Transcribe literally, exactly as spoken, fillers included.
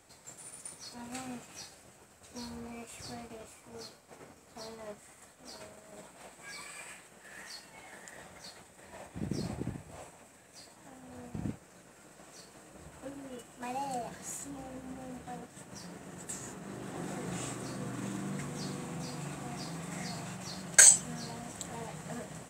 Sonra şimdi şöyle şu tane